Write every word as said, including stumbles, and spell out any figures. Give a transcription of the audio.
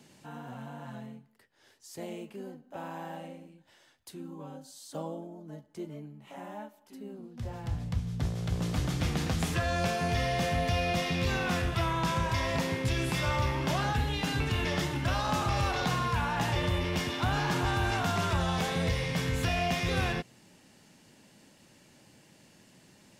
Say goodbye to a soul that didn't have to die. Say goodbye to someone you didn't know. Oh, say goodbye.